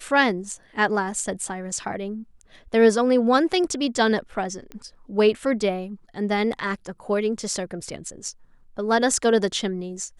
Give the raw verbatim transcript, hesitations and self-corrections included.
"Friends," at last said Cyrus Harding, "there is only one thing to be done at present. Wait for day, and then act according to circumstances. But let us go to the Chimneys.